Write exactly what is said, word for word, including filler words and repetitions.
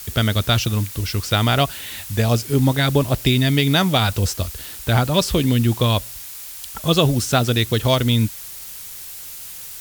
éppen meg a társadalomtudósok számára, de az önmagában a tényen még nem változtat. Tehát az, hogy mondjuk a, az a húsz százalék vagy harminc